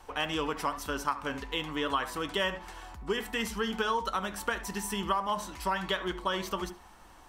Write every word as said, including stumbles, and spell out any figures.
any other transfers happened in real life. So again, with this rebuild, I'm expected to see Ramos try and get replaced. Obviously,